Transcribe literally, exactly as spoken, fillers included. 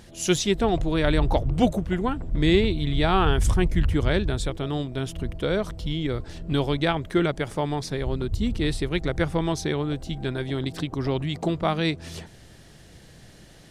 Ceci étant, on pourrait aller encore beaucoup plus loin, mais il y a un frein culturel d'un certain nombre d'instructeurs qui euh, ne regardent que la performance aéronautique. Et c'est vrai que la performance aéronautique d'un avion électrique aujourd'hui, comparée